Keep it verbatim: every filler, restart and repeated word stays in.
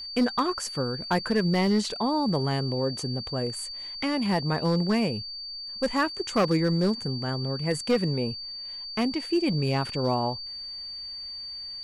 In Oxford, I could have managed all the landlords in the place, and had my own way, with half the trouble your Milton landlord has given me, and defeated me after all.